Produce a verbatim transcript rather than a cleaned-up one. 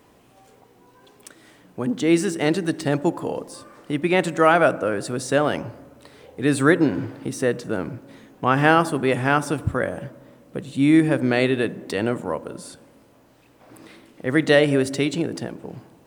When Jesus entered the temple courts, he began to drive out those who were selling. "It is written," he said to them, "My house will be a house of prayer, but you have made it a den of robbers." Every day he was teaching at the temple.